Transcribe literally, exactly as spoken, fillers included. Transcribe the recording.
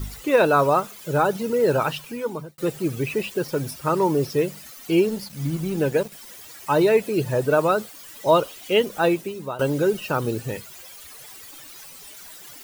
इसके अलावा राज्य में राष्ट्रीय महत्व की विशिष्ट संस्थानों में से एम्स बीबी नगर, आईआईटी हैदराबाद और एनआईटी वारंगल शामिल हैं।